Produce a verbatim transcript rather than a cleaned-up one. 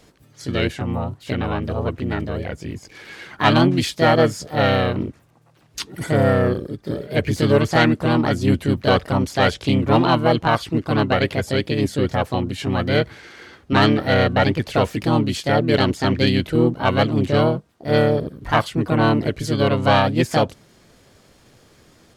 صدای شما شنونده ها و بیننده های عزیز. الان بیشتر از اپیزود رو سعی میکنم از یوتیوب دات کام اسلش کینگروم اول پخش میکنم برای کسایی که این سوء تفاهم پیش اومده. من برای اینکه ترافیکم بیشتر بیارم سمت یوتیوب اول اونجا پخش میکنم اپیزود رو و یه ساب